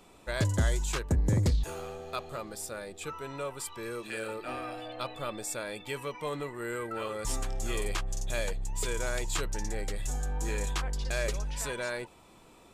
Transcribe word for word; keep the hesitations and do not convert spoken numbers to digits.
I ain't trippin', nigga. I promise I ain't trippin' over spilled milk. I promise I ain't give up on the real ones. Yeah, hey, said I ain't trippin', nigga. Yeah, hey, said I ain't